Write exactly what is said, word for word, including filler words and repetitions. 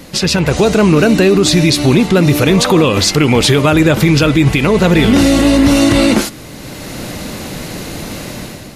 seixanta-quatre amb noranta euros i disponible en diferents colors. Promoció vàlida fins al vint-i-nou d'abril.